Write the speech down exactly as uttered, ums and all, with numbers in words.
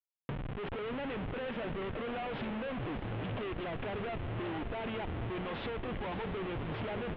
pues que vengan empresas de otros lados inventen y que la carga tributaria de nosotros podamos beneficiarnos